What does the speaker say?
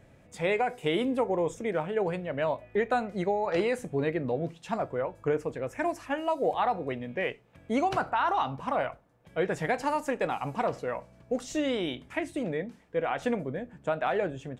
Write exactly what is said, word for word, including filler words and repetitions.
제가 개인적으로 수리를 하려고 했냐면 일단 이거 에이에스 보내기는 너무 귀찮았고요. 그래서 제가 새로 살려고 알아보고 있는데 이것만 따로 안 팔아요. 일단 제가 찾았을 때는 안 팔았어요. 혹시 팔 수 있는 데를 아시는 분은 저한테 알려주시면